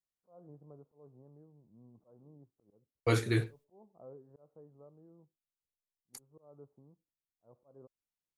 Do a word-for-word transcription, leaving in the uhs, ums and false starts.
Agência, mas essa lojinha meio não faz nem isso, tá ligado? Pode crer. Eu, pô, aí eu já saí de lá meio, meio zoado assim. Aí eu parei lá.